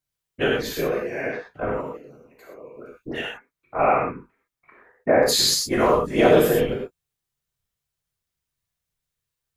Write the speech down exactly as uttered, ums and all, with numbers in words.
I just feel like, yeah, I don't know what you're going to go over. Yeah. Um, yeah, it's just, you know, the other thing that